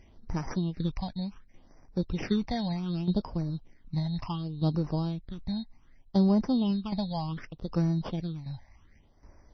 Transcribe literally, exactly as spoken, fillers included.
Crossing over the partners, they pursued their way along the quay, men called Le Beauvoir Piton, and went along by the walls of the Grand Châtelet.